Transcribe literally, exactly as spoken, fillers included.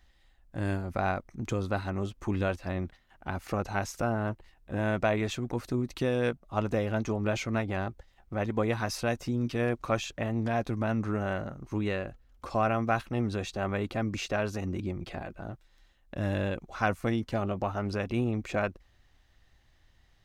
و جزو هنوز پولدارترین افراد هستن، برگشته بود گفته بود که حالا دقیقاً جمله‌ش رو نگم ولی با یه حسرتی این که کاش انقدر من روی کارم وقت نمیذاشتم و یکم بیشتر زندگی میکردم. حرفایی که حالا با هم زدیم شاید